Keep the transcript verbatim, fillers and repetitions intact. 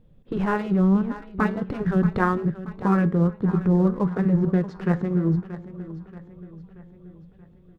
He had gone, piloting her down the corridor to the door of Elizabeth's dressing room.